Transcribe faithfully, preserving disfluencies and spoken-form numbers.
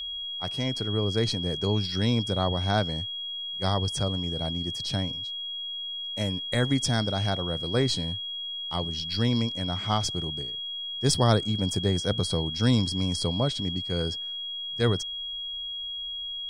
I came to the realization that those dreams that I was having, God was telling me that I needed to change. And every time that I had a revelation, I was dreaming in a hospital bed. This is why even today's episode, dreams, means so much to me, because there were